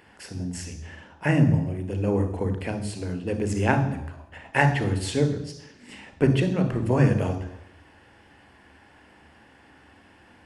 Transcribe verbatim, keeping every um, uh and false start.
Excellency, I am only the lower court councillor Lebeziatnikov, at your service, but General Pervoyedov